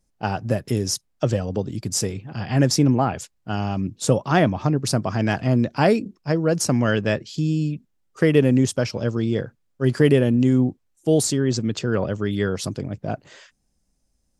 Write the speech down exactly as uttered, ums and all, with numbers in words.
uh, that is available that you could see. Uh, and I've seen him live. Um, so I am one hundred percent behind that. And I, I read somewhere that he created a new special every year, or he created a new full series of material every year or something like that.